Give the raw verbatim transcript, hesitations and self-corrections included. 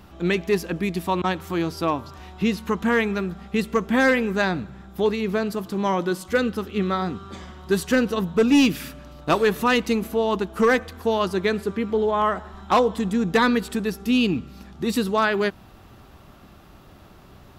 make this a beautiful night for yourselves. He's preparing them, He's preparing them for the events of tomorrow, the strength of Iman, the strength of belief that we're fighting for the correct cause against the people who are out to do damage to this deen. This is why we're